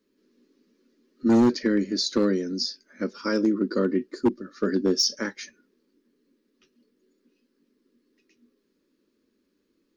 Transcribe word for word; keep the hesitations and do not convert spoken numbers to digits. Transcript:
Military historians have highly regarded Cooper for this action.